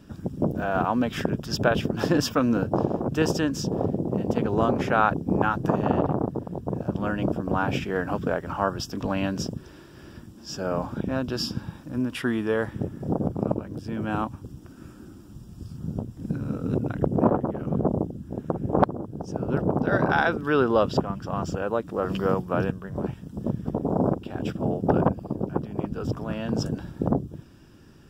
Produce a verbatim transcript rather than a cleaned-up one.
Uh, I'll make sure to dispatch from this from the distance and take a lung shot, not the head. Uh, learning from last year, and hopefully I can harvest the glands. So yeah, just in the tree there. I don't know if I can zoom out. Uh, there we go. So they're, they're, I really love skunks, honestly. I'd like to let them go, but I didn't bring my catch pole. But I do need those glands, and